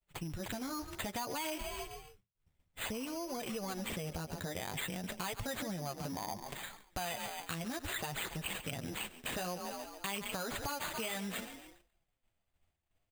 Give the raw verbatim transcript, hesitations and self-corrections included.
Keep clicking off. Check out Way. Say what you want to say about the Kardashians. I personally love them all, but I'm obsessed with Skims. So I first bought Skims